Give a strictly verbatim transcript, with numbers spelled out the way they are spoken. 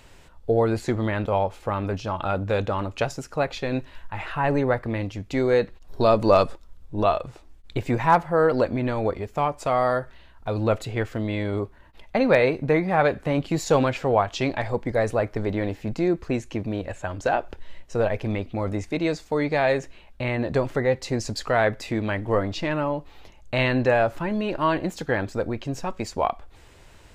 or the Superman doll from the, John, uh, the Dawn of Justice collection. I highly recommend you do it. Love, love, love. If you have her, let me know what your thoughts are. I would love to hear from you. Anyway, there you have it. Thank you so much for watching. I hope you guys liked the video, and if you do, please give me a thumbs up so that I can make more of these videos for you guys. And don't forget to subscribe to my growing channel, and uh, find me on Instagram so that we can selfie swap.